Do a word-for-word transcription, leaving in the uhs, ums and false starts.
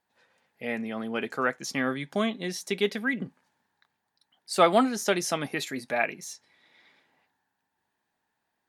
And the only way to correct this narrow viewpoint is to get to reading. So I wanted to study some of history's baddies.